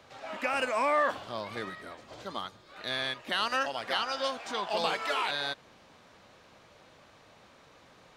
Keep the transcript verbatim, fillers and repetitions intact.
You got it, R. Oh, here we go. Come on. And counter. Oh, my God. Counter the chokehold. Oh, my God. And